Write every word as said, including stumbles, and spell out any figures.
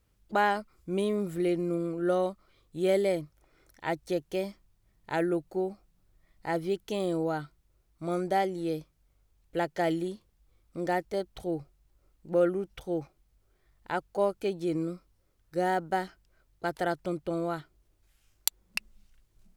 Kpa minvlenu lo yele acheke, aloko, aviekewa, mandalie, plakali, ngatetro, gbolutro, akokejenu, gaba, kpatratontonwa.